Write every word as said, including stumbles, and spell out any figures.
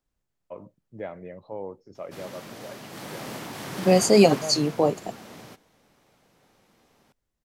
两年后至少一定要到国外去。我觉得是有机会的。